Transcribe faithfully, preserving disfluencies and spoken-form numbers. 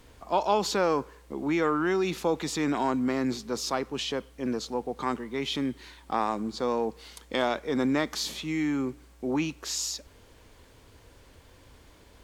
Also, we are really focusing on men's discipleship in this local congregation. Um, so uh, in the next few weeks,